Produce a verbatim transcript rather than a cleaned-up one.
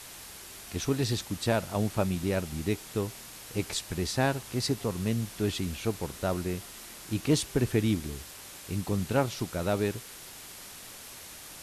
que sueles escuchar a un familiar directo expresar que ese tormento es insoportable y que es preferible encontrar su cadáver